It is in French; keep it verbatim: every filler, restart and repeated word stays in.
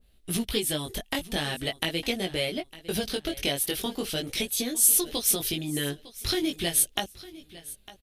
vous présente À table avec Annabelle, votre podcast francophone chrétien cent pour cent féminin. Prenez place à...